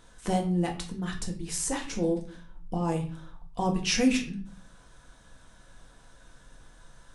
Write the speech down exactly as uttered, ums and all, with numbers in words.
then let the matter be settled by arbitration,